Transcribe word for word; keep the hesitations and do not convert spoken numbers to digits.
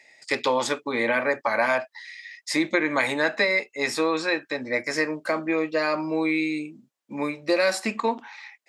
que todo se pudiera reparar. Sí, pero imagínate, eso se tendría que ser un cambio ya muy, muy drástico